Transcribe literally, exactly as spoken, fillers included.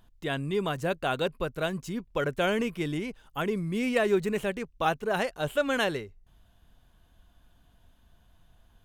त्यांनी माझ्या कागदपत्रांची पडताळणी केली आणि मी या योजनेसाठी पात्र आहे असं म्हणाले.